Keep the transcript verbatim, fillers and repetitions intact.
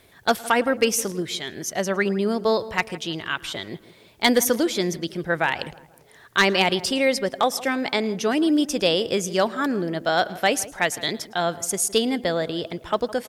of fiber-based solutions as a renewable packaging option, and the solutions we can provide. I'm Addie Teeters with Ahlstrom, and joining me today is Johan Luneba, Vice President of Sustainability and Public Affairs